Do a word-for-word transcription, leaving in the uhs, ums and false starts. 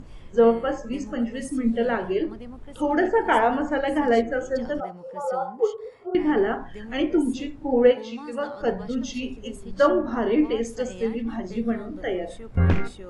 जवळपास वीस पंचवीस मिनिटं लागेल. थोडासा काळा मसाला घालायचा असेल तर घाला आणि तुमची कोळ्याची किंवा कद्दूची एकदम भारी टेस्ट असलेली भाजी बनवून तयार.